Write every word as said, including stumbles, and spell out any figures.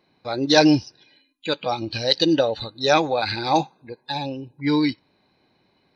vạn dân, cho toàn thể tín đồ Phật giáo hòa hảo được an vui.